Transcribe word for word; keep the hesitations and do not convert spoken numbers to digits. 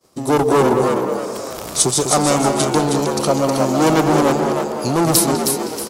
góorgóorlu su ci amee lu ci dëng xamal ne yéene bu moom mu ngi fi